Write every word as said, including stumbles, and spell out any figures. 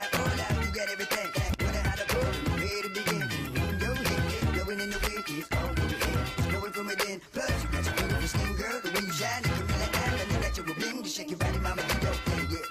All that, you get everything. What I had to put from the way to begin. Your head, blowing in the wind, it's all over here. It's blowing from within. Plus, you got your beautiful skin, girl. The way you shine, you can be like that. And you got your bling to shake your body, mama, do your thing, yeah.